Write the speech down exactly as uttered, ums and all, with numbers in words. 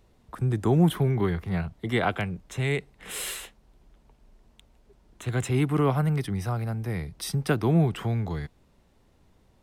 근데 너무 좋은 거예요. 그냥 이게 약간 제 제가 제 입으로 하는 게 좀 이상하긴 한데 진짜 너무 좋은 거예요.